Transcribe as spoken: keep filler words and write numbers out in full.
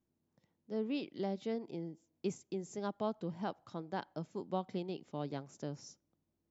the Red Legend in is in Singapore to help conduct a football clinic for youngsters